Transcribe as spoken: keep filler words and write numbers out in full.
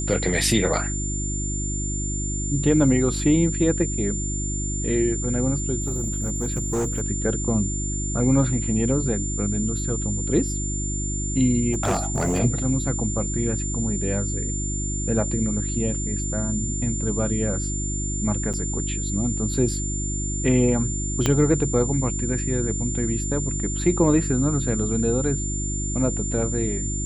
pero que me sirva. Entiendo, amigo. Sí, fíjate que eh, en algunos proyectos dentro de la empresa puedo platicar con algunos ingenieros de, de la industria automotriz y pues Ah, muy bien. empezamos a compartir así como ideas de, de la tecnología que están entre varias marcas de coches, ¿no? Entonces, eh, pues yo creo que te puedo compartir así desde el punto de vista, porque pues, sí, como dices, ¿no? O sea, los vendedores van a tratar de